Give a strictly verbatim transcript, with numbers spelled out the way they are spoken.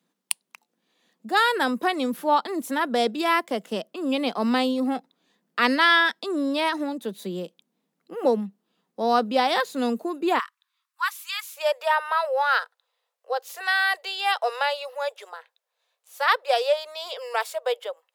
Ghana mpanimfoɔ ntena baabiara kɛkɛ nnwene ɔman yi ho anaa nnyɛ ho ntotoeɛ. Mmom, wɔwɔ beaeɛ sononko bi a wɔasiesie de ama wɔn a wɔtena de yɛ ɔman yi ho adwuma. Saa beaeɛ yi ne mmarahyɛbadwam.